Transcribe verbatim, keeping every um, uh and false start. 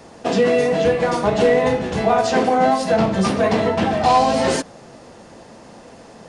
Gin, drink out my gin, watch the world stop the spin. Always